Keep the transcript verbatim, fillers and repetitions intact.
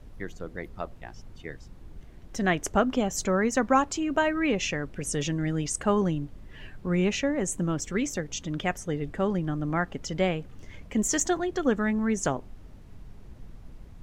Here's to a great pubcast. Cheers. Tonight's pubcast stories are brought to you by ReaShure Precision-Release Choline. ReaShure is the most researched encapsulated choline on the market today, consistently delivering results.